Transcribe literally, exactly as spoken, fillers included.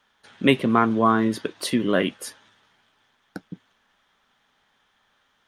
Make a man wise, but too late.